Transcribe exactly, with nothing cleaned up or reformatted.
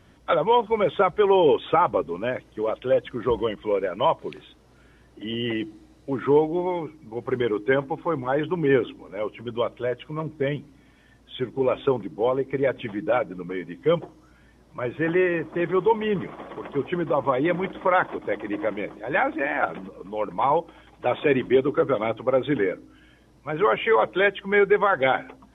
Olha, vamos começar pelo sábado, né? Que o Atlético jogou em Florianópolis e o jogo, no primeiro tempo, foi mais do mesmo, né? O time do Atlético não tem circulação de bola e criatividade no meio de campo, mas ele teve o domínio, porque o time do Avaí é muito fraco tecnicamente. Aliás, é normal da Série B do Campeonato Brasileiro. Mas eu achei o Atlético meio devagar.